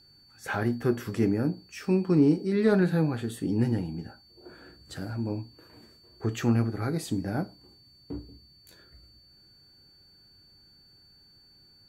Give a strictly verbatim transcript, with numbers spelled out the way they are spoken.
사 리터 두 개면 충분히 일 년을 사용하실 수 있는 양입니다. 자, 한번 보충을 해보도록 하겠습니다.